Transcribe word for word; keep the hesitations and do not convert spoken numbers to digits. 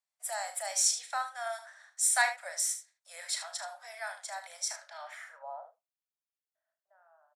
在在西方呢 Cyprus 也常常会让人家联想到死亡。那